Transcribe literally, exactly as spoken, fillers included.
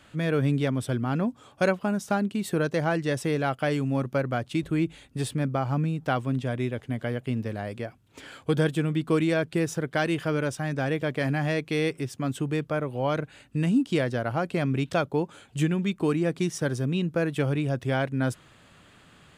में रोहिंग्या मुसलमानों और अफगानिस्तान की सूरत हाल जैसे इलाकाई उमूर पर बातचीत हुई, जिसमें बाहमी ताउन जारी रखने का यकीन दिलाया गया। उधर जनूबी कोरिया के सरकारी खबर रसां इदारे का कहना है कि इस मंसूबे पर गौर नहीं किया जा रहा कि अमरीका को जनूबी कोरिया की सरजमीन पर जौहरी हथियार नस्ब